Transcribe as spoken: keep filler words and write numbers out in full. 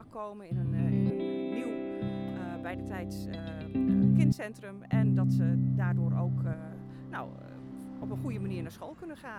komen in een, uh, in een nieuw uh, bij de tijds uh, uh, kindcentrum. En dat ze daardoor ook uh, nou, uh, op een goede manier naar school kunnen gaan.